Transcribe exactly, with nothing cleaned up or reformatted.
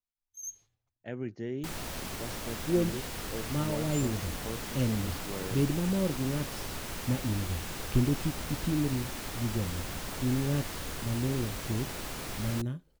Every day, yun mawayuda enemy bedi mamor ngat na inga kendo kik itimri gigono ingat maloyo kech mana